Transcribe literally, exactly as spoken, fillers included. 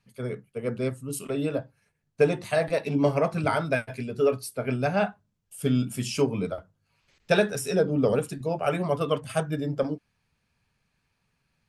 محتاجه محتاجة بدايه فلوس قليله. تالت حاجه المهارات اللي عندك اللي تقدر تستغلها في ال- في الشغل ده. ثلاث اسئله دول لو عرفت تجاوب عليهم هتقدر تحدد انت ممكن